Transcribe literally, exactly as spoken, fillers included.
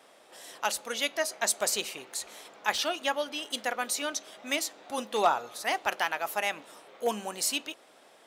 Els projectes específics. Això ja vol dir intervencions més puntuals. Eh? Per tant, agafarem un municipi